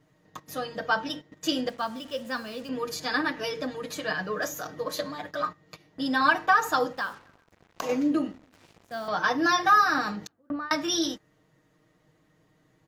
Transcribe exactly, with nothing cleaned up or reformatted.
So இந்த public C இந்த public exam எழுதி முடிச்சிட்டேன்னா நான் டுவெல்த்தை முடிச்சிடுவேன். அதோட சந்தோஷமா இருக்கலாம். நீ நார்த்தா சவுத்தா ரெண்டும். ஸோ அதனால்தான் ஒரு மாதிரி